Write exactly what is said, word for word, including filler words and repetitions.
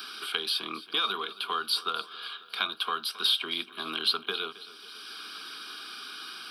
facing the other way, towards the, kind of towards the street, and there's a bit of